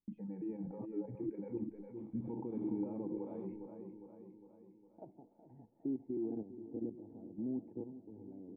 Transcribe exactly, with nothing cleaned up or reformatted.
ingeniería, entonces hay que tener un, tener un, un poco de cuidado por ahí. Sí, sí, bueno, eso suele pasar mucho, pues la verdad.